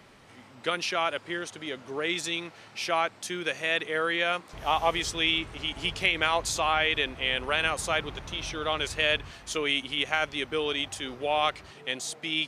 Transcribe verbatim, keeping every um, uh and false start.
gunshot appears to be a grazing shot to the head area. Uh, obviously, he, he came outside and, and ran outside with the t-shirt on his head, so he, he had the ability to walk and speak